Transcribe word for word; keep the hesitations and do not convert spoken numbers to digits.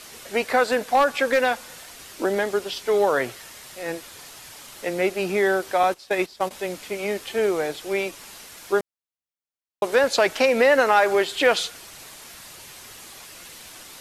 Because in part you're going to remember the story. And, and maybe hear God say something to you too as we remember events. I came in and I was just